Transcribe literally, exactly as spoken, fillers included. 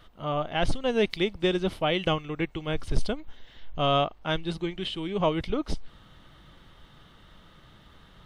uh, as soon as I click, there is a file downloaded to my system. uh, I'm just going to show you how it looks.